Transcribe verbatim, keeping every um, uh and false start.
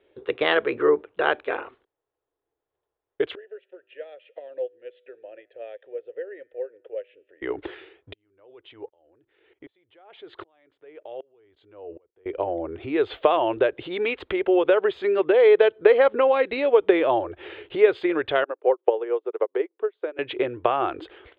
at the canopy group dot com. It's Reavers for Josh Arnold, Mister Money Talk, who has a very important question for you. Do you know what you own? You see, Josh's clients, they always know what they own. He has found that he meets people with every single day that they have no idea what they own. He has seen retirement portfolios that have a big percentage in bonds.